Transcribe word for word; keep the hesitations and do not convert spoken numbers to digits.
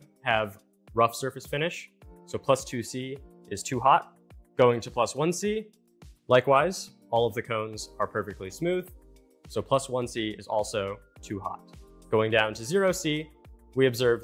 have rough surface finish. So plus two C is too hot. Going to plus one C, likewise, all of the cones are perfectly smooth. So plus one C is also too hot. Going down to zero C, we observe